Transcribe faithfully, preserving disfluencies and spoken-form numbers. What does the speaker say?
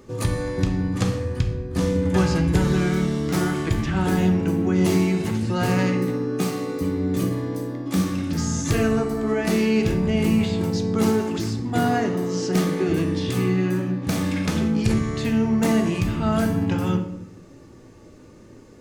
Was another perfect time to wave the flag, to celebrate a nation's birth with smiles and good cheer, to eat too many hot dogs.